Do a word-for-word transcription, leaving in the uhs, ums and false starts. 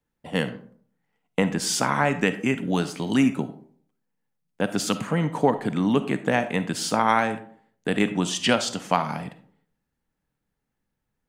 him and decide that it was legal, that the Supreme Court could look at that and decide that it was justified,